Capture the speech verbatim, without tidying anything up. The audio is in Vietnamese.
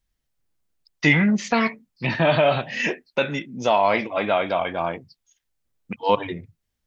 Chính xác. Tất nhiên, giỏi giỏi giỏi giỏi giỏi. Rồi,